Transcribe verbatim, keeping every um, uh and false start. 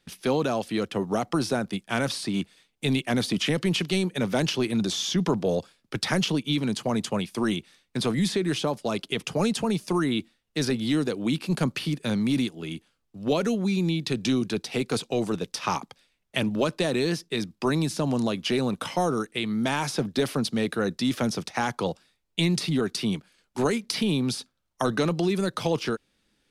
Philadelphia to represent the N F C in the N F C Championship game and eventually into the Super Bowl, potentially even in twenty twenty-three. And so if you say to yourself, like, if twenty twenty-three is a year that we can compete immediately, what do we need to do to take us over the top? And what that is, is bringing someone like Jalen Carter, a massive difference maker at defensive tackle, into your team. Great teams are going to believe in their culture.